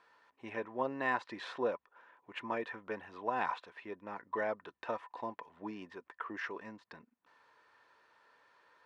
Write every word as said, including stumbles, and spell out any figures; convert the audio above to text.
He had one nasty slip, which might have been his last if he had not grabbed a tough clump of weeds at the crucial instant.